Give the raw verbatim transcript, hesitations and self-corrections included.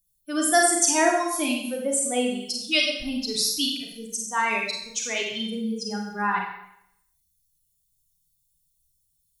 It was thus a terrible thing for this lady to hear the painter speak of his desire to portray even his young bride.